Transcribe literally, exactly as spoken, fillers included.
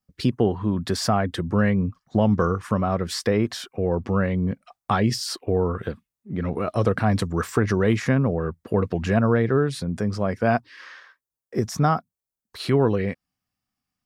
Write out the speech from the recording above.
people who decide to bring lumber from out of state or bring ice or, you know, other kinds of refrigeration or portable generators and things like that, it's not purely